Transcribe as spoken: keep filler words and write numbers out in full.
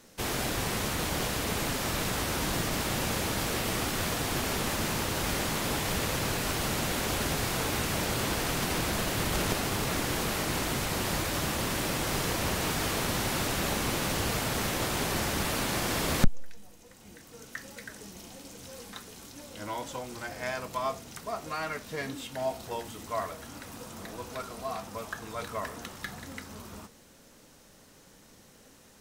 And also I'm going to add about, about nine or ten small cloves of garlic. It'll look like a lot, but we like garlic.